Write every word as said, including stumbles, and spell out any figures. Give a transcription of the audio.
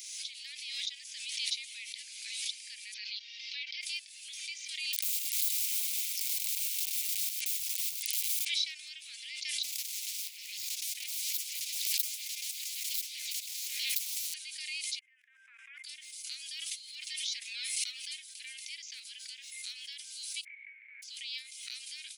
जिल्हा नियोजन समितीची बैठक आयोजित करण्यात आली. बैठकीत नोटीसवरील विषयांवर वादळी चर्चा. अधिकारी जितेंद्र पापळकर, आमदार गोवर्धन शर्मा, आमदार रणधीर सावरकर, आमदार गोपी सोरिया, आमदार